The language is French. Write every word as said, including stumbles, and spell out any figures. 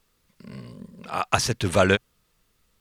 mmh, a a cette valeur.